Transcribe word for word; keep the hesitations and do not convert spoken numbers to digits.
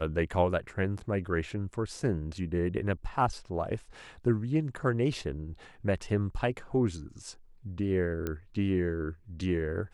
They call that transmigration for sins you did in a past life. The reincarnation met him pike hoses. Dear, dear, dear,